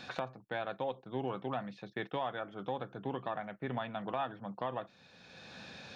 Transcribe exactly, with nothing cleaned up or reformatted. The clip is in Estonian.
kaks aastat peale toote turule tulemist, sest virtuaalreaalsuse toodete turg areneb firma hinnangul aeglasemalt kui arvatud.